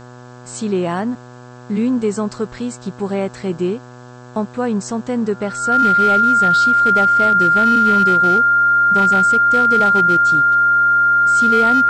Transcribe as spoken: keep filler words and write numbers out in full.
Silean, l'une des entreprises qui pourrait être aidée, emploie une centaine de personnes et réalise un chiffre d'affaires de vingt millions d'euros, dans un secteur de la robotique. Silean